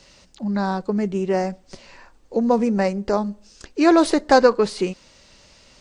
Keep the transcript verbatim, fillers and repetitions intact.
una, come dire, un movimento. Io l'ho settato così.